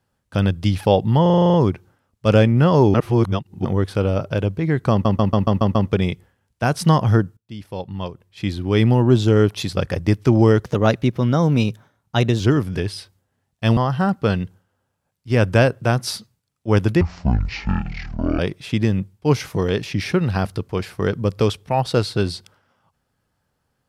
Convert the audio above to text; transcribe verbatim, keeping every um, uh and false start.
kind of default mode. But I know works at a at a bigger com- com- com- com- company. That's not her default mode. She's way more reserved. She's like, I did the work. The right people know me. I deserve this. And what happened? Yeah, that that's where the difference is, right? She didn't push for it. She shouldn't have to push for it. But those processes